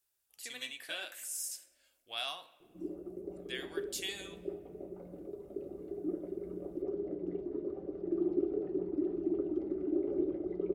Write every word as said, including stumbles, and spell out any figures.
Too, Too many, many cooks. cooks. Well, there were two.